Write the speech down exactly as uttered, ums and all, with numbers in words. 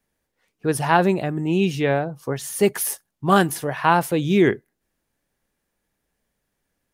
He was having amnesia for six months, for half a year.